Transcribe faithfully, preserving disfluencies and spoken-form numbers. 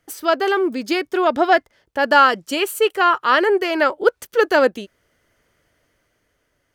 स्वदलं विजेतृ अभवत् तदा जेस्सिका आनन्देन उत्प्लुतवती।